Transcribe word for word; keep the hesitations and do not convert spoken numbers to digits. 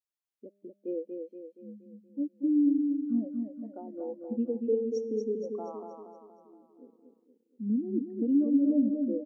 やっていて、最近、はい、なんかあの、ヘビロテしているのが、胸肉、鶏の胸肉